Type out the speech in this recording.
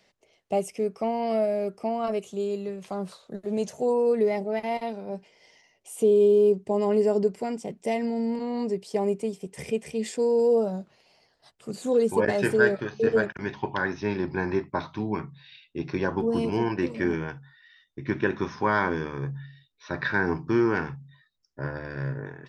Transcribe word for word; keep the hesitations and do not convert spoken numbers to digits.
Parce que quand, heu, quand avec les le enfin, le métro, le R E R, heu, c'est pendant les heures de pointe, il y a tellement de monde et puis en été, il fait très, très chaud, heu, faut toujours laisser Ouais, c'est passer, vrai heu, que c'est vrai que le métro parisien, il est blindé de partout hein, et qu'il y a beaucoup de ouais, monde et que et que quelquefois euh, ça craint un peu, hein. Euh,